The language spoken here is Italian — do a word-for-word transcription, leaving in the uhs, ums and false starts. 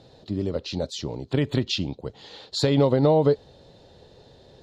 delle vaccinazioni. tre tre cinque sei nove nove